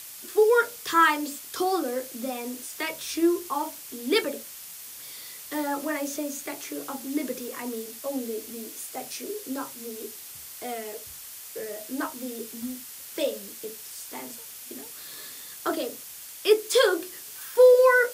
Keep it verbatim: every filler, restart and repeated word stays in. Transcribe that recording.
four times taller than Statue of Liberty. Uh, when I say Statue of Liberty, I mean only the statue, not the uh, uh, not the thing it stands for, you know. Okay, it took four